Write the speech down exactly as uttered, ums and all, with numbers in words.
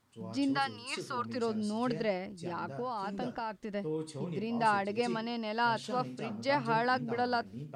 ಫ್ರಿಜ್ಜಿಂದ ನೀರ್ ಸೋರ್ತಿರೋದ್ ನೋಡಿದ್ರೆ ಯಾಕೋ ಆತಂಕ ಆಗ್ತಿದೆ. ಇದ್ರಿಂದ ಅಡಿಗೆ ಮನೆ ನೆಲ ಅಥವಾ ಫ್ರಿಜ್ಜೇ ಹಾಳಾಗ್ಬಿಡಲ್ಲ